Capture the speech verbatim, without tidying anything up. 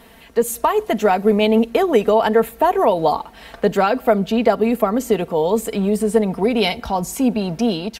despite the drug remaining illegal under federal law. The drug from G W Pharmaceuticals uses an ingredient called C B D to